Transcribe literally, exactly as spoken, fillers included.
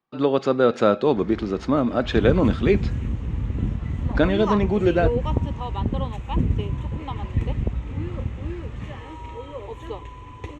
לא רצה בהצעתו בביטלס עצמם עד שלנון החליט, כנראה בניגוד לדעת.